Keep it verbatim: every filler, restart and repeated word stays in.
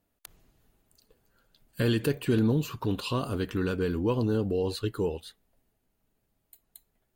Elle est actuellement sous contrat avec le label Warner Bros Records.